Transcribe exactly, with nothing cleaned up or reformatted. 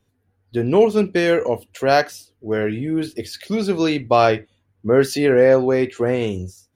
The northern pair of tracks were used exclusively by Mersey Railway trains.